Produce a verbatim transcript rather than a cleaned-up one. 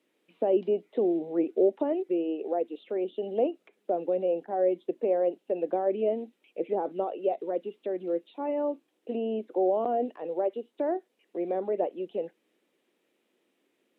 decided to reopen the registration link. So I'm going to encourage the parents and the guardians, if you have not yet registered your child, please go on and register. Remember that you can